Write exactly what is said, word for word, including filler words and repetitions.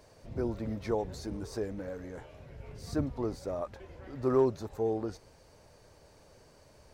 building jobs in the same area. Simple as that. The roads are full. There's